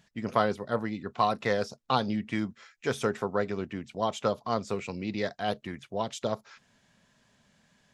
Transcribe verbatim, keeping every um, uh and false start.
You can find us wherever you get your podcasts, on YouTube. Just search for Regular Dudes Watch Stuff, on social media at Dudes Watch Stuff.